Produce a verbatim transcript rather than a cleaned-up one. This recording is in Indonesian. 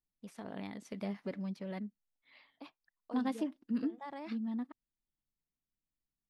Misalnya sudah bermunculan. Eh, Oh iya, makasih. Mm-mm. bentar ya. Gimana Kak?